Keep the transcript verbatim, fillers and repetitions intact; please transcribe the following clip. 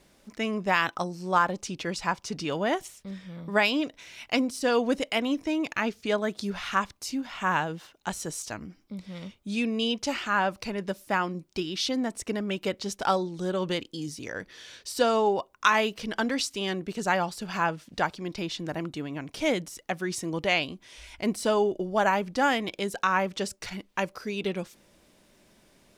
Thing that a lot of teachers have to deal with, mm-hmm. right? And so with anything, I feel like you have to have a system. Mm-hmm. You need to have kind of the foundation that's going to make it just a little bit easier. So I can understand, because I also have documentation that I'm doing on kids every single day. And so what I've done is I've just, I've created a